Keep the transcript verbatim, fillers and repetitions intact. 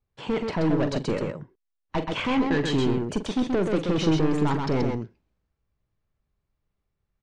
can't tell you what to do. I can urge you to keep those vacation days locked in.